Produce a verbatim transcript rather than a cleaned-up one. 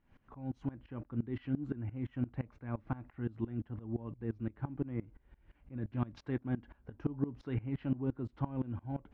cold sweatshop conditions in Haitian textile factories linked to the Walt Disney Company. In a joint statement, the two groups say Haitian workers toil in hot,